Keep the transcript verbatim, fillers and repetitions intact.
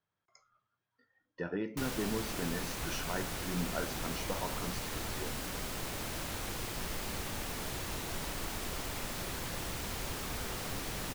Der Redner Demosthenes beschreibt ihn als von schwacher Konstitution.